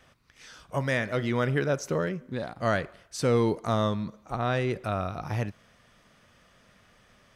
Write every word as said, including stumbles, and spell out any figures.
Oh man. Okay. You want to hear that story? Yeah. All right. So, um, I, uh, I had